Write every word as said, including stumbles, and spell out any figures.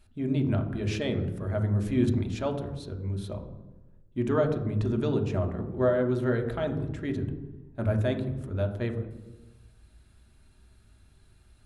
You need not be ashamed for having refused me shelter, said Muso. You directed me to the village yonder, where I was very kindly treated, and I thank you for that favor.